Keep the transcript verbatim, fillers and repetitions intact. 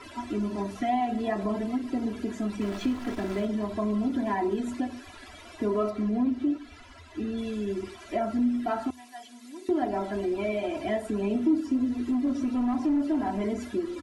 e não consegue, e aborda muito tema de ficção científica também, de uma forma muito realista, que eu gosto muito, e é um filme que passa uma mensagem muito legal também, é, é assim, é impossível, impossível não se emocionar vendo esse filme.